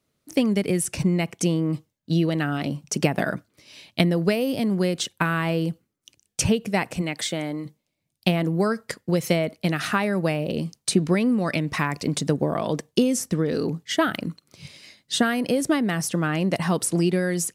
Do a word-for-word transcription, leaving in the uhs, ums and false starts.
thing that is connecting you and I together. And the way in which I take that connection and work with it in a higher way to bring more impact into the world is through Shine. Shine is my mastermind that helps leaders